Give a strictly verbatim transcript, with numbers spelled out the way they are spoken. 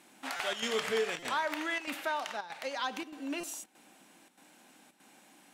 So you were feeling it? I really felt that. I didn't miss